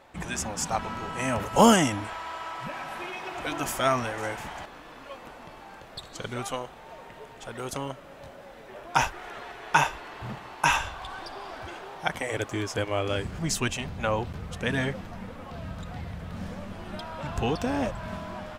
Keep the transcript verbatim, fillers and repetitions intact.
Because it's unstoppable. And one. Where's the foul at, ref? Should I do it to him? Should I do it to him? Ah. Ah. Ah. I can't hit a through this in my life. We switching. No. Stay there. You pulled that?